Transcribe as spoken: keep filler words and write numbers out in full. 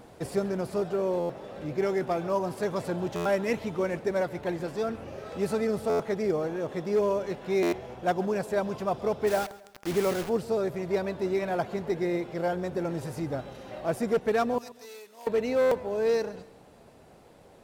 La decisión de nosotros, y creo que para el nuevo Consejo, ser mucho más enérgico en el tema de la fiscalización, y eso tiene un solo objetivo. El objetivo es que la comuna sea mucho más próspera y que los recursos definitivamente lleguen a la gente que, que realmente lo necesita. Así que esperamos en este nuevo periodo poder